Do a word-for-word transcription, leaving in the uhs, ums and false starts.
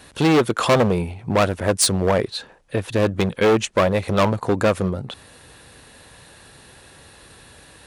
plea of economy might have had some weight if it had been urged by an economical government.